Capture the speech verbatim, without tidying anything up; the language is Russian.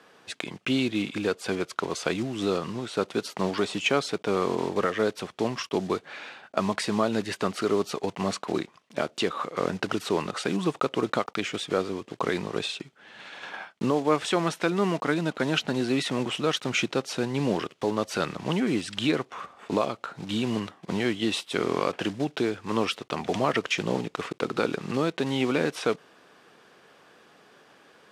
Российской империи или от Советского Союза. Ну и, соответственно, уже сейчас это выражается в том, чтобы максимально дистанцироваться от Москвы, от тех интеграционных союзов, которые как-то еще связывают Украину и Россию. Но во всем остальном Украина, конечно, независимым государством считаться не может полноценным. У нее есть герб, флаг, гимн, у нее есть атрибуты, множество там бумажек, чиновников и так далее. Но это не является